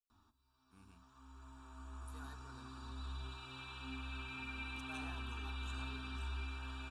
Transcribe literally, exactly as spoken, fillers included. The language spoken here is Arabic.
Mhm. وفيها عبرة لل